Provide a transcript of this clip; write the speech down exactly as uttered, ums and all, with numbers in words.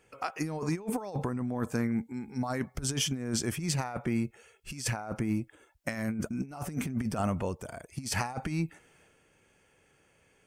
uh, you know, the overall Brind'Amour thing, my position is if he's happy, he's happy, and nothing can be done about that. He's happy.